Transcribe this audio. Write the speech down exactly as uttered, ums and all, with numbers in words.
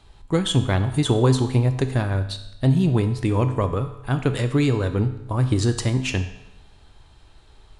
Grossengrannel is always looking at the cards, and he wins the odd rubber out of every eleven by his attention.